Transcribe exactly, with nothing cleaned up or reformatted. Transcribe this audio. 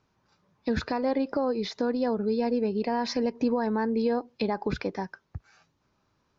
Euskal Herriko historia hurbilari begirada selektiboa eman dio erakusketak.